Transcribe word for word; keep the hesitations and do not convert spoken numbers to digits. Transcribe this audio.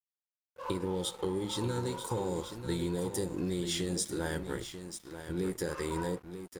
It was originally called the United Nations Library. Later, the United